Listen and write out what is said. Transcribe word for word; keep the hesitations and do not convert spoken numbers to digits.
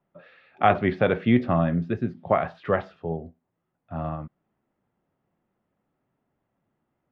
As we've said a few times, this is quite a stressful um,